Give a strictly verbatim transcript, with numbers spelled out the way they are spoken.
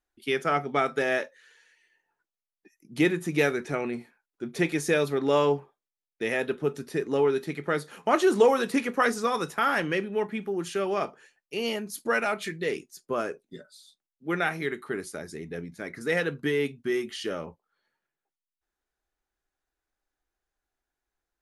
You can't talk about that. Get it together, Tony. The ticket sales were low. They had to put the t- lower the ticket price. Why don't you just lower the ticket prices all the time? Maybe more people would show up and spread out your dates. But yes, we're not here to criticize A E W tonight because they had a big, big show.